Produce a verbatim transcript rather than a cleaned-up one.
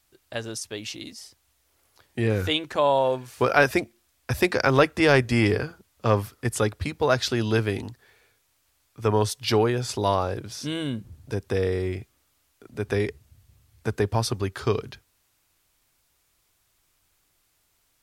as a species. Yeah. Think of... Well, I think I think I like the idea of it's like people actually living the most joyous lives mm. that they that they that they possibly could.